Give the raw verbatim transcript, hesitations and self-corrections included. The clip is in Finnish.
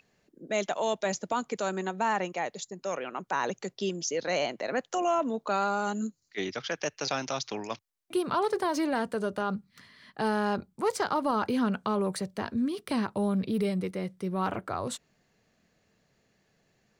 meiltä O P:stä pankkitoiminnan väärinkäytösten torjunnan päällikkö Kim Sirén. Tervetuloa mukaan. Kiitokset, että sain taas tulla. Kim, aloitetaan sillä, että tota, ää, voit sä avaa ihan aluksi, että mikä on identiteettivarkaus?